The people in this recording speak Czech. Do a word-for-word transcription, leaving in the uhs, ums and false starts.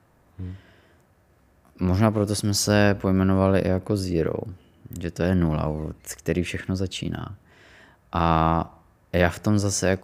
Hmm. Možná proto jsme se pojmenovali i jako Zero, že to je nula, od který všechno začíná. A já v tom zase jako